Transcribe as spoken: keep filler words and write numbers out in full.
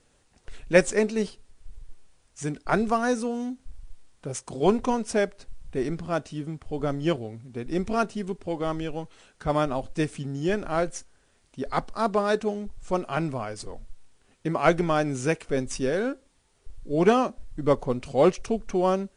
Letztendlich sind Anweisungen das Grundkonzept der imperativen Programmierung. Denn imperative Programmierung kann man auch definieren als die Abarbeitung von Anweisungen. Im Allgemeinen sequenziell oder über Kontrollstrukturen